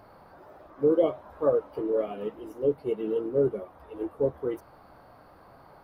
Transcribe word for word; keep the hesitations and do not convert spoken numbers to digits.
Murdoch Park and Ride is located in Murdoch and incorporates